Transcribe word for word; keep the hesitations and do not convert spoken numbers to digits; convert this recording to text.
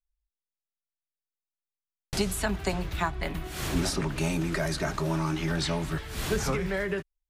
Did something happen? And this little game you guys got going on here is over. Let's get married at